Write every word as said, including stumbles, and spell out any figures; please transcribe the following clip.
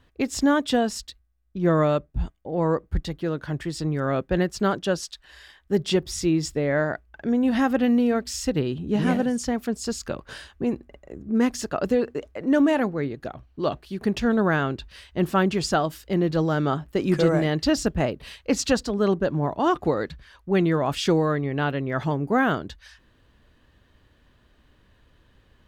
It's not just Europe or particular countries in Europe, and it's not just the gypsies there. I mean, you have it in New York City. You have yes. it in San Francisco. I mean, Mexico. There, no matter where you go, look, you can turn around and find yourself in a dilemma that you Correct. Didn't anticipate. It's just a little bit more awkward when you're offshore and you're not in your home ground.